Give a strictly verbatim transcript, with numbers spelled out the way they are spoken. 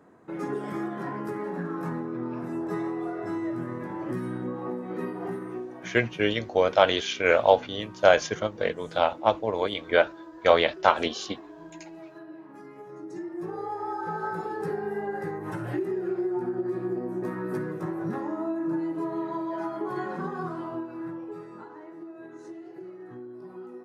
时值英国大力士奥皮音在四川北路的阿波罗影院表演大力戏。